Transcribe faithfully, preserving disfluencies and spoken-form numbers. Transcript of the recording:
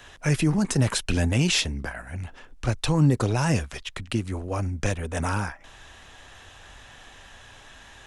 If you want an explanation, Baron, Platon Nikolaevich could give you one better than I.